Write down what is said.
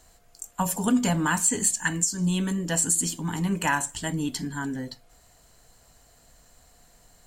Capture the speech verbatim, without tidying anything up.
Aufgrund der Masse ist anzunehmen, dass es sich um einen Gasplaneten handelt.